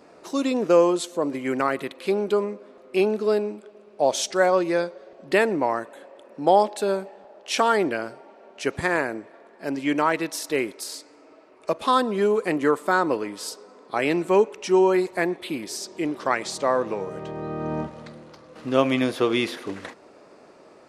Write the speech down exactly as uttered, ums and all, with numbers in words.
including those from the United Kingdom, England, Australia, Denmark, Malta, China, Japan, and the United States. Upon you and your families, I invoke joy and peace in Christ our Lord. Dominus Vobiscum.